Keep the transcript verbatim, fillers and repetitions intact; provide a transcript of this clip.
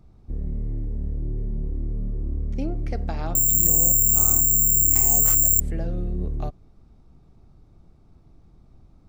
Think about your path as a flow of